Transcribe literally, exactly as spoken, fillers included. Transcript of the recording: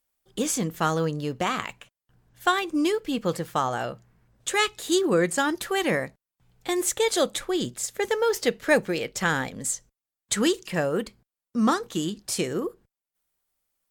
isn't following you back. Find new people to follow. Track keywords on Twitter. And schedule tweets for the most appropriate times. Tweet code monkey two.